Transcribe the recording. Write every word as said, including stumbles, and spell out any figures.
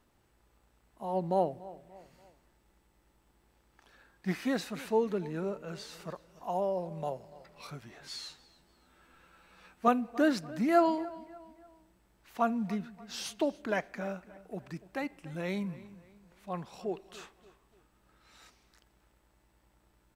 Almal. Die geesvervulde lewe is vir almal gewees. Want dis deel van die stopplekke op die tydlyn van God.